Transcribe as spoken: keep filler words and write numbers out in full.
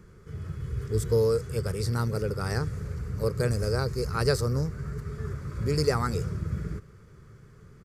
उसको एक हरीश नाम का लड़का आया और कहने लगा कि आजा सोनू बीड़ी ले आवांगे।